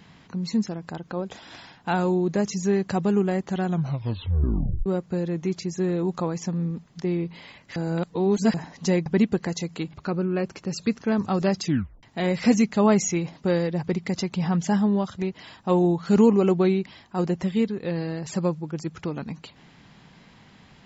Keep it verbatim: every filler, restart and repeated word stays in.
کمیشن سره کار کول او دا چې زه کابل ولایت ته رالم و پر دې چې زه وکوای سم د اوزه جایګبري په کچه کې په کابل ولایت کې تثبیت کړم او دا چې خزي کوي سي په رهبري کچه کې هم سهم واخلي او خرول ولوي او د تغییر سبب وګرځي په ټولنه کې.